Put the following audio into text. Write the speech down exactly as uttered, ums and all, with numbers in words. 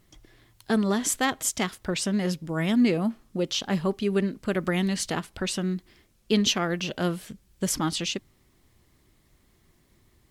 Unless that staff person is brand new, which I hope you wouldn't put a brand new staff person in charge of the sponsorship.